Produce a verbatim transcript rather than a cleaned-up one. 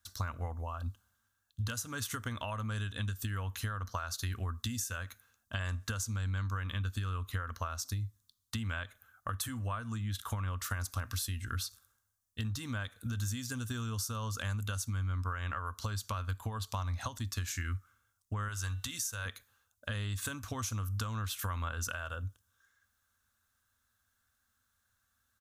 plant worldwide, Decimate stripping automated endothelial keratoplasty, or D S E K, and Decimate membrane endothelial keratoplasty, D M E K, are two widely used corneal transplant procedures. In D M E K, the diseased endothelial cells and the Decimate membrane are replaced by the corresponding healthy tissue, whereas in D S E K, a thin portion of donor stroma is added.